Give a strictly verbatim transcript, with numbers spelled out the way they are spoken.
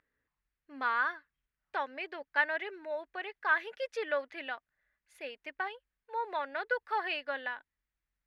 ମା', ତମେ ଦୋକାନରେ ମୋ ଉପରେ କାହିଁକି ଚିଲ୍ଲଉଥିଲ? ସେଇଥିପାଇଁ ମୋ ମନ ଦୁଃଖ ହେଇଗଲା ।